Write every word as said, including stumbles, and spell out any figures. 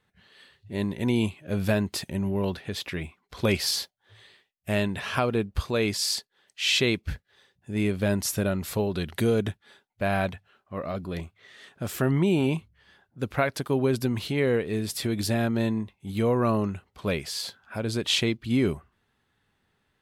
in any event in world history, place. And how did place shape the events that unfolded, good, bad, or ugly? Uh, for me, the practical wisdom here is to examine your own place. How does it shape you?